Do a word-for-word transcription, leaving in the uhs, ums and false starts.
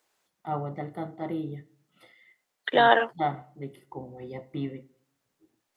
Aguas de alcantarilla, sin Claro. contar de que como ella vive